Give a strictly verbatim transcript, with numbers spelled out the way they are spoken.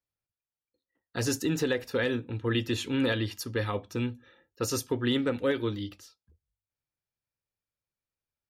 Es ist intellektuell und politisch unehrlich zu behaupten, dass das Problem beim Euro liegt.